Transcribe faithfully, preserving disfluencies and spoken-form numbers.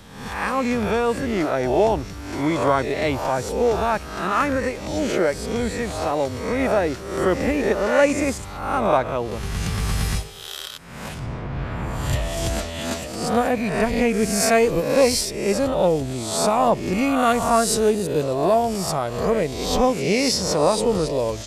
Audi unveils the new A one. We drive the A five Sportback, and I'm at the ultra-exclusive Salon Privé for a peek at the latest handbag holder. It's not every decade we can say it, but this is an all-new Saab. The new nine point five cylinder has been a long time coming. It's twelve years since the last one was launched.